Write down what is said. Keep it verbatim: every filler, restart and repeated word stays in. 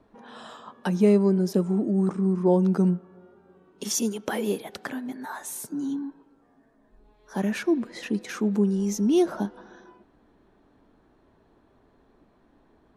А я его назову Уруронгом. И все не поверят, кроме нас с ним. Хорошо бы сшить шубу не из меха,